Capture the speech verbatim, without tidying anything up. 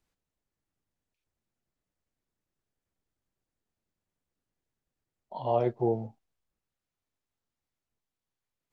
아이고,